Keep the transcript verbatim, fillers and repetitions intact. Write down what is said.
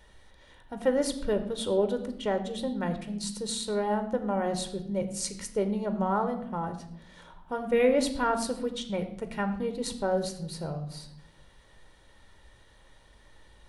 and for this purpose ordered the judges and matrons to surround the morass with nets extending a mile in height, on various parts of which net the company disposed themselves.